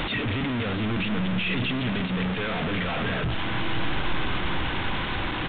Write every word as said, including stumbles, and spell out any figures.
Velimir Zivojinović est une île Betty Vector à Belgrade.